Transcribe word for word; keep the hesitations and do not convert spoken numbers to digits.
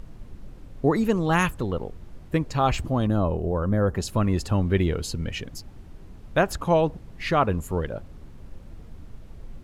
Or even laughed a little. Think Tosh point oh or America's Funniest Home Video submissions. That's called schadenfreude.